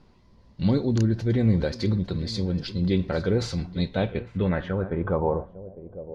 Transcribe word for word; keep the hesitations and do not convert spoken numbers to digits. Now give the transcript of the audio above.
Мы удовлетворены достигнутым на сегодняшний день прогрессом на этапе до начала переговоров.